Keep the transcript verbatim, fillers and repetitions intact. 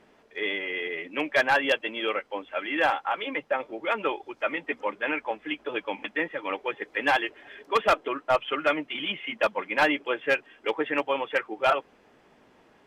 eh, nunca nadie ha tenido responsabilidad. A mí me están juzgando justamente por tener conflictos de competencia con los jueces penales, cosa absolutamente ilícita, porque nadie puede ser, los jueces no podemos ser juzgados